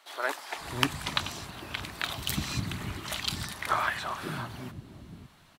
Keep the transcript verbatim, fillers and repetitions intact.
Right. Mm-hmm. Oh, he's off.